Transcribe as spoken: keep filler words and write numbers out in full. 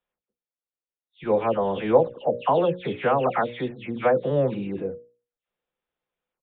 Jo hadden recht op alle sosjale aksjes dy't wy oanbiede.